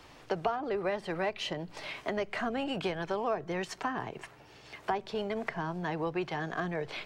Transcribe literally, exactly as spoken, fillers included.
the bodily resurrection, and the coming again of the Lord. There's five. Thy kingdom come, thy will be done on earth.